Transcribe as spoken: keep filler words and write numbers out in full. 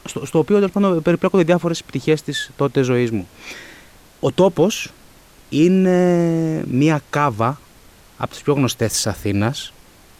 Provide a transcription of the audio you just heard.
στο, στο οποίο περιπλέκονται διάφορες πτυχές της τότε ζωής μου. Ο τόπος είναι μία κάβα από τις πιο γνωστές της Αθήνας,